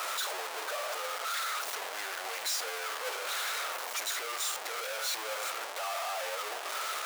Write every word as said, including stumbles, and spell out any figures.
totally got the, the weird links there, but just go, go to F C F dot I O.